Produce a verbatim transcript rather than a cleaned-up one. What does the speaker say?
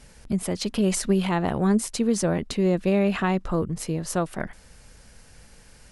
In such a case, we have at once to resort to a very high potency of sulfur.